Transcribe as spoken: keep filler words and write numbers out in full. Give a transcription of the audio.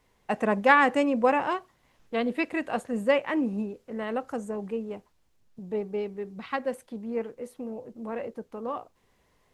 اترجعها تاني بورقة. يعني فكرة اصل ازاي انهي العلاقة الزوجية ب- ب- ب- بحدث كبير اسمه ورقة الطلاق،